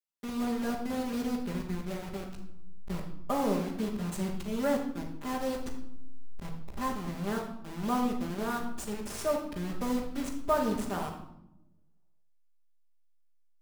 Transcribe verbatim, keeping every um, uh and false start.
Oh, because I came up and paddled and paddling up among the rocks and soaking both his bunny saw.